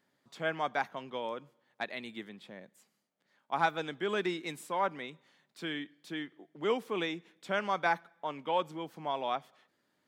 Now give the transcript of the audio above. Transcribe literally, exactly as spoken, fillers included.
turn my back on God at any given chance. I have an ability inside me to, to willfully turn my back on God's will for my life